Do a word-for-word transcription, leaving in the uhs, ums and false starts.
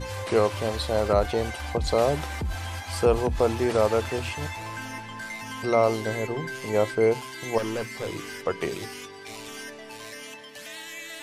के ऑप्शंस हैं राजेंद्र प्रसाद, सर्वपल्ली राधाकृष्ण, लाल नेहरू या फिर वल्लभ भाई पटेल।